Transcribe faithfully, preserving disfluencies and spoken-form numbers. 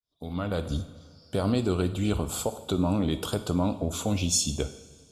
aux maladies, permet de réduire fortement les traitements aux fongicides.